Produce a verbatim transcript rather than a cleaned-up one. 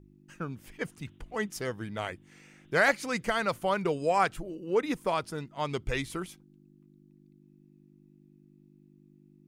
one hundred fifty points every night. They're actually kind of fun to watch. What are your thoughts on, on the Pacers?